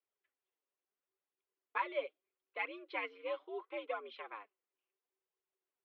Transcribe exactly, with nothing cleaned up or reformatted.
بله، در این جزیره خوک پیدا می شود.